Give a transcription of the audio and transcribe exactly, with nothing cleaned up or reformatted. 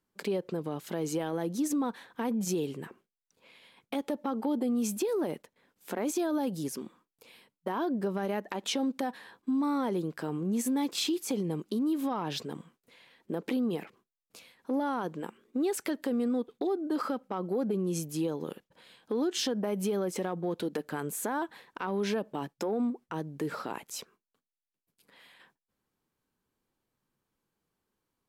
конкретного фразеологизма отдельно. «Эта погода не сделает» – фразеологизм. Так говорят о чем-то маленьком, незначительном и неважном. Например, «Ладно, несколько минут отдыха погоды не сделают. Лучше доделать работу до конца, а уже потом отдыхать».